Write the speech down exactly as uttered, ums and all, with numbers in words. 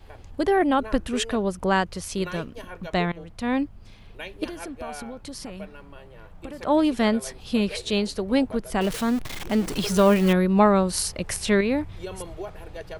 Whether or not Petrushka was glad to see the Baron return, it is impossible to say. But at all events, he exchanged a wink with Selifan, and his ordinary morose exterior